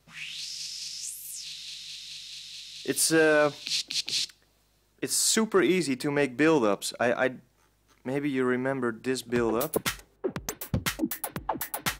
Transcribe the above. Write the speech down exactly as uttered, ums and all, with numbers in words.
It's uh, it's super easy to make build-ups. I, I maybe you remember this build-up.